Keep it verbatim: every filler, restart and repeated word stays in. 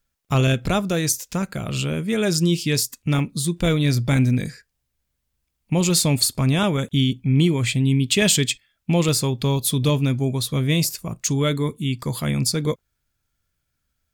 Ale prawda jest taka, że wiele z nich jest nam zupełnie zbędnych. Może są wspaniałe i miło się nimi cieszyć, może są to cudowne błogosławieństwa czułego i kochającego